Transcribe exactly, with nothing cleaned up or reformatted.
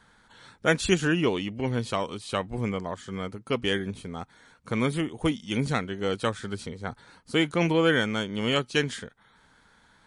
但其实有一部分小小部分的老师呢，他个别人群呢，可能就会影响这个教师的形象，所以更多的人呢，你们要坚持。